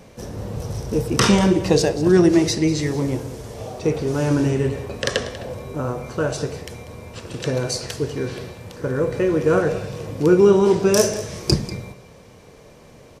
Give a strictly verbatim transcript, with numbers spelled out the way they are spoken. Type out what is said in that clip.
if you can, because that really makes it easier when you take your laminated uh, plastic to task with your cutter. Okay, we got her. Wiggle it a little bit.